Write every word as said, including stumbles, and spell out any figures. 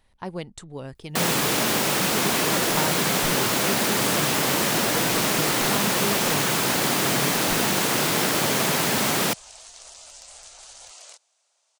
I went to work in a